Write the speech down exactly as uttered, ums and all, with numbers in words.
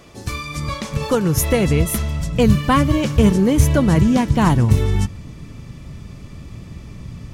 Con ustedes, el Padre Ernesto María Caro.